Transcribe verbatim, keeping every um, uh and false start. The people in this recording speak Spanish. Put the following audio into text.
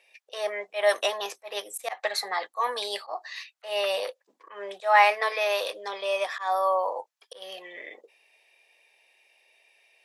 Em, pero en mi experiencia personal con mi hijo, eh, mm, yo a él no le, no le he dejado em,